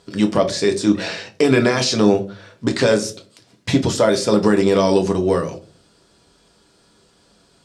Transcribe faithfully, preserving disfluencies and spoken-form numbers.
You probably say it too. International, because people started celebrating it all over the world.